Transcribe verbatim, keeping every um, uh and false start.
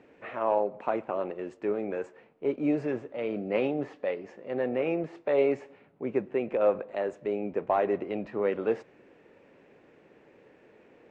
how Python is doing this. It uses a namespace, and a namespace we could think of as being divided into a list